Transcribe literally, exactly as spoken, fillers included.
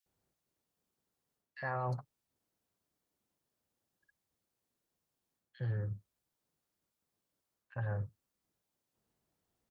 Sao không? Ừ. À.